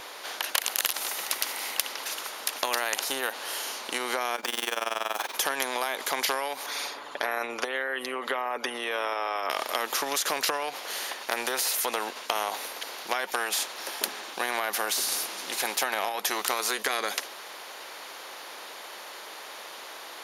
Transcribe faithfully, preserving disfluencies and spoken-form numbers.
Alright, here you got the uh, turning light control, and there you got the uh, uh, cruise control, and this for the uh, wipers, rain wipers. You can turn it all too, because it got a